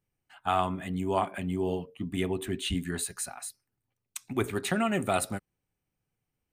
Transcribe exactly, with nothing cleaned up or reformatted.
um, and you are, and you will be able to achieve your success. With return on investment,